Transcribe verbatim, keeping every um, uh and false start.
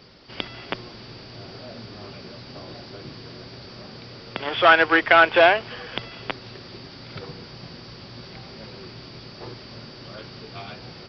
No sign of recontact.